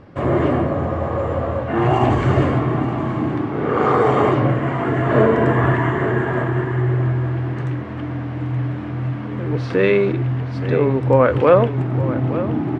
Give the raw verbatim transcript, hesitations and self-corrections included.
Let me see. It's doing quite well. Quite well.